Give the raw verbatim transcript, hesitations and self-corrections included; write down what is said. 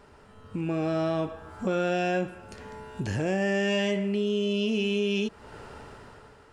मा प ध नी